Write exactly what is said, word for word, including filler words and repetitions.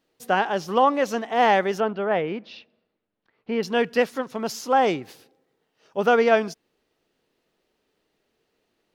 that as long as an heir is underage, he is no different from a slave, although he owns